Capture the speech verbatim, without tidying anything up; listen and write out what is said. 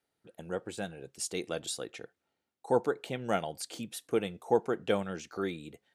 and represented at the state legislature. Corporate Kim Reynolds keeps putting corporate donors' greed